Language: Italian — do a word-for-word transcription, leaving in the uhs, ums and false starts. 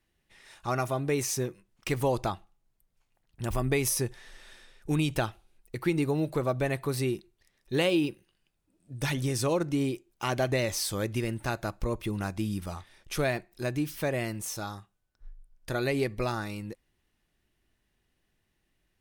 ha una fanbase che vota, una fanbase unita, e quindi comunque va bene così. Lei dagli esordi ad adesso è diventata proprio una diva, cioè la differenza tra lei e Blind